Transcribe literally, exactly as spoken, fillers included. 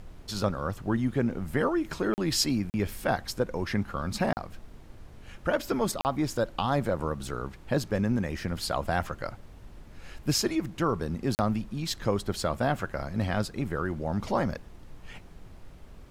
on Earth where you can very clearly see the effects that ocean currents have. Perhaps the most obvious that I've ever observed has been in the nation of South Africa. The city of Durban is on the east coast of South Africa and has a very warm climate.